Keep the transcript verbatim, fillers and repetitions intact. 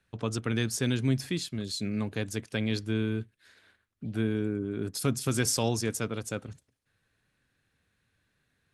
podes aprender cenas muito fixe, mas não quer dizer que tenhas de, de, de fazer solos e etc, etcétera.